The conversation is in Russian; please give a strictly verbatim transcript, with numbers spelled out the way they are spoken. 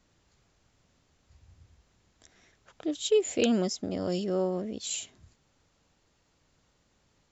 включи фильмы с милой йовович